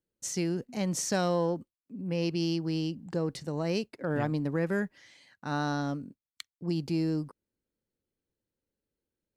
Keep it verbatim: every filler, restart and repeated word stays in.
Sue. And so maybe we go to the lake or, yeah. I mean, the river. Um, we do